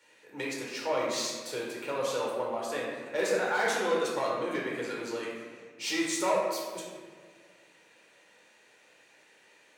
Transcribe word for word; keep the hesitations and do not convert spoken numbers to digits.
makes the choice to, to kill herself one last time. It's, I actually like this part of the movie because it was like she stopped.